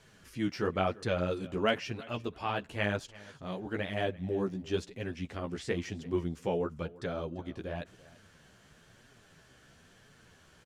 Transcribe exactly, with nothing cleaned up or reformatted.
future about uh, the direction of the podcast. Uh, we're going to add more than just energy conversations moving forward, but uh, we'll get to that